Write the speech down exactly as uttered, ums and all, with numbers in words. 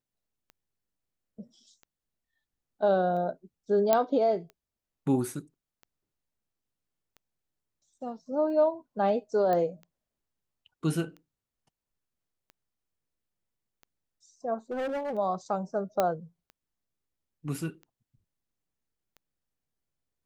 呃，纸尿片，不是，小时候用奶嘴，不是，小时候用什么爽身粉，不是，